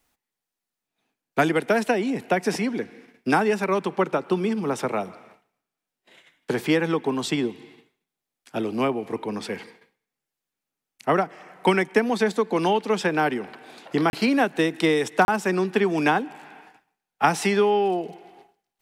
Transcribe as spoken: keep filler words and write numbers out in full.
La libertad está ahí, está accesible. Nadie ha cerrado tu puerta, tú mismo la has cerrado. Prefieres lo conocido a lo nuevo por conocer. Ahora, conectemos esto con otro escenario. Imagínate que estás en un tribunal, has sido